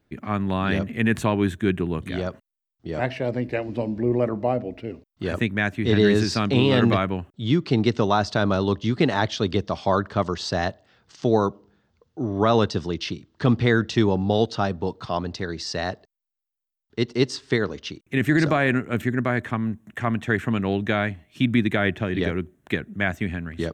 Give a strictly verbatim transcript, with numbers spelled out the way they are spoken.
online, yep. and it's always good to look at. Yep. Yep. Actually, I think that one's on Blue Letter Bible, too. Yep. I think Matthew Henry's is. is on Blue and Letter Bible. You can get, the last time I looked, you can actually get the hardcover set for relatively cheap compared to a multi-book commentary set. It, it's fairly cheap. And if you're going to so. buy an, if you're going to buy a com- commentary from an old guy, he'd be the guy to tell you to yep. go to get Matthew Henry's. Yep.